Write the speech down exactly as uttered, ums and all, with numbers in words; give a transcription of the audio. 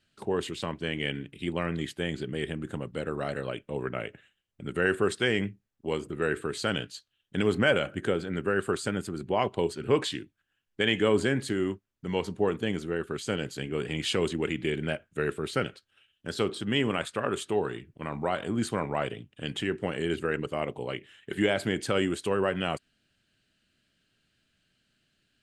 course or something, and he learned these things that made him become a better writer like overnight. And the very first thing was the very first sentence. And it was meta because in the very first sentence of his blog post, it hooks you. Then he goes into the most important thing is the very first sentence, and he goes and he shows you what he did in that very first sentence. And so to me, when I start a story, when I'm writing, at least when I'm writing, and to your point, it is very methodical. Like if you ask me to tell you a story right now,